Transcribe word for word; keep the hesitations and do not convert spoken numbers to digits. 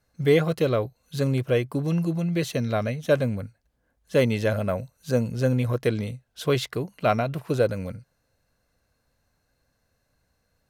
बे ह'टेलाव जोंनिफ्राय गुबुन-गुबुन बेसेन लानाय जादोंमोन, जायनि जाहोनाव जों जोंनि ह'टेलनि चइसखौ लाना दुखु जादोंमोन।